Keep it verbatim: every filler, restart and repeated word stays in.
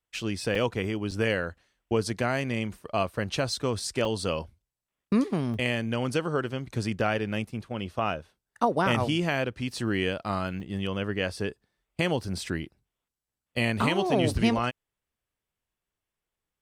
actually say, okay, he was there, was a guy named uh, Francesco Scelzo. Mm. And no one's ever heard of him because he died in nineteen twenty-five. Oh, wow. And he had a pizzeria on, and you'll never guess it, Hamilton Street. And Hamilton oh, used to be Ham- lying.